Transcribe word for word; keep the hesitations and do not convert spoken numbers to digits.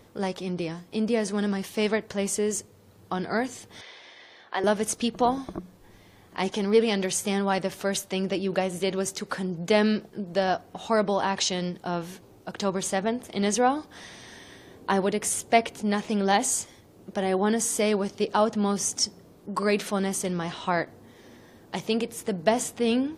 like India. India is one of my favorite places on earth. I love its people. I can really understand why the first thing that you guys did was to condemn the horrible action of October seventh in Israel. I would expect nothing less, but I want to say with the utmost gratefulness in my heart, I think it's the best thing